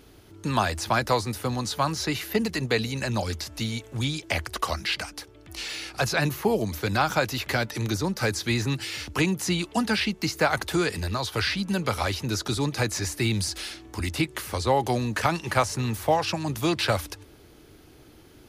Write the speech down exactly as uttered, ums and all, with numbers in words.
Im Mai zweitausendfünfundzwanzig findet in Berlin erneut die WeActCon statt. Als ein Forum für Nachhaltigkeit im Gesundheitswesen bringt sie unterschiedlichste AkteurInnen aus verschiedenen Bereichen des Gesundheitssystems, Politik, Versorgung, Krankenkassen, Forschung und Wirtschaft,